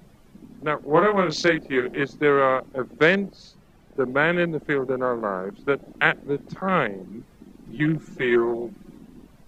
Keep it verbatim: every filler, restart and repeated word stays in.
Now, what I want to say to you is there are events, the man in the field in our lives, that at the time you feel